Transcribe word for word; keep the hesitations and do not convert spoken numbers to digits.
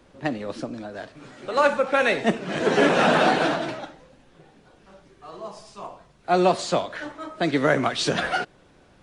penny or something like that. The life of a penny. A lost sock. A lost sock. Thank you very much, sir.